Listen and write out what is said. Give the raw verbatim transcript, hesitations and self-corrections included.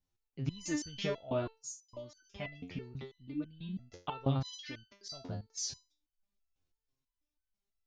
These essential oils can include limonene and other strength solvents.